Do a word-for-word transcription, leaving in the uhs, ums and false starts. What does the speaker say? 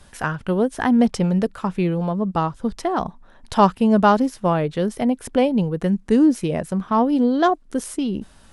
Afterwards, I met him in the coffee room of a Bath hotel, talking about his voyages and explaining with enthusiasm how he loved the sea.